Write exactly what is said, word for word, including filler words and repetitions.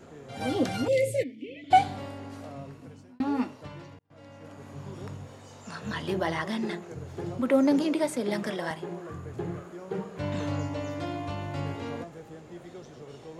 මල්ලි බලා ගන්න. ඔබට ඕන නම් ගිහින් ටිකක් සෙල්ලම් කරලා වරේ.